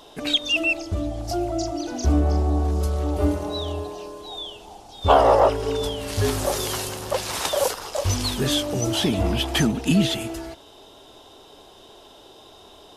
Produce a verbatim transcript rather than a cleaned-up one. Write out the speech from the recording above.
This all seems too easy.